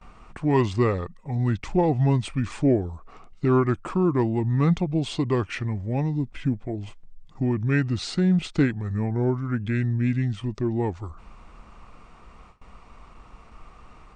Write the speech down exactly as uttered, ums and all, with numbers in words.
'Twas that, only twelve months before, there had occurred a lamentable seduction of one of the pupils who had made the same statement in order to gain meetings with her lover.